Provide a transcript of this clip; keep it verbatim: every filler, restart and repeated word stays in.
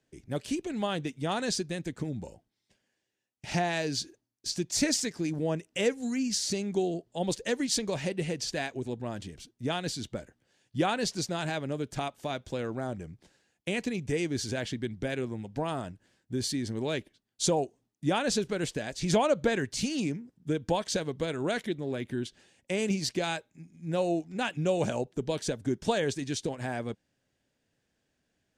Now, keep in mind that Giannis Antetokounmpo has statistically won every single, almost every single head-to-head stat with LeBron James. Giannis is better. Giannis does not have another top five player around him. Anthony Davis has actually been better than LeBron this season with the Lakers. So Giannis has better stats. He's on a better team. The Bucks have a better record than the Lakers, and he's got no, not no help. The Bucks have good players. They just don't have a